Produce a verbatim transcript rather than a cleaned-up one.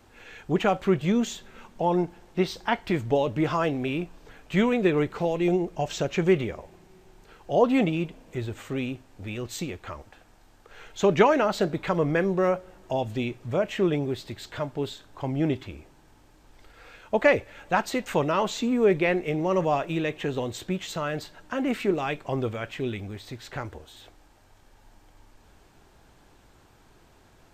which I produce on this active board behind me during the recording of such a video. All you need is a free V L C account. So join us and become a member of the Virtual Linguistics Campus community. Okay, that's it for now. See you again in one of our e-lectures on speech science, and if you like, on the Virtual Linguistics Campus.